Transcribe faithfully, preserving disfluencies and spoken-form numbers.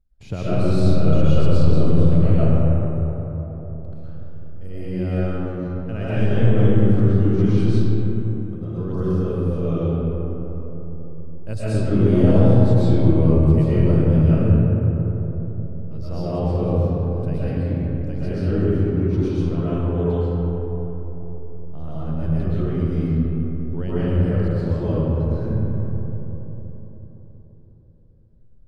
Shabbos. And I did my first wishes on the birth of uh, Esther Gabriel to Kate and Young. Azalfa, thank you. Thanks to everybody who wishes around the world. Uh, and entering the Grandparents Club.